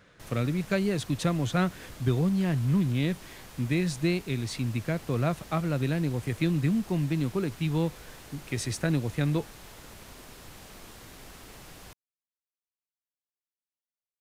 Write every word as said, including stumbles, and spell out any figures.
Foral de Vizcaya escuchamos a Begoña Núñez. Desde el sindicato L A F habla de la negociación de un convenio colectivo que se está negociando